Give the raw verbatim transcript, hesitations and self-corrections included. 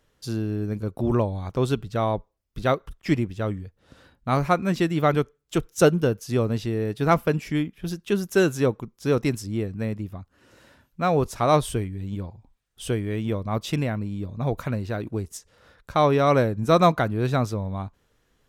是那个孤陋啊，都是比较比较距离比较远，然后它那些地方就就真的只有那些，就它分区就是就是真的只有只有电子业那些地方。那我查到水源有，水源有，然后清凉里有，然后我看了一下位置，靠腰嘞，你知道那种感觉就像什么吗？